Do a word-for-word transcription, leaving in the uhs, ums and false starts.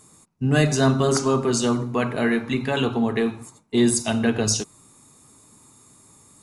No examples were preserved but a replica locomotive is under construction.